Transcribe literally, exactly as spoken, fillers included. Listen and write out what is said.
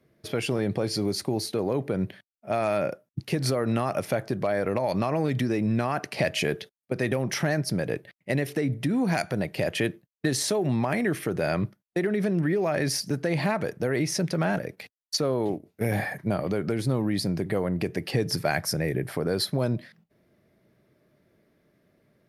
especially in places with schools still open, uh, kids are not affected by it at all. Not only do they not catch it, but they don't transmit it. And if they do happen to catch it, it is so minor for them, they don't even realize that they have it. They're asymptomatic. So uh, no, there, there's no reason to go and get the kids vaccinated for this when